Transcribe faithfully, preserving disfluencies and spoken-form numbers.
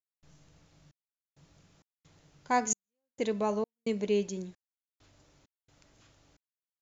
как сделать рыболовный бредень